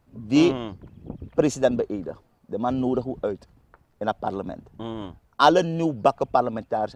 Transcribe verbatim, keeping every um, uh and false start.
die mm. president beëdigt. De man nodigt u uit in het parlement. Mm. Alle nieuwbakken parlementariërs